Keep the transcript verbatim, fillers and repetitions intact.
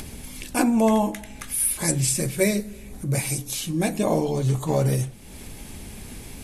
اما فلسفه و حکمت آغاز کار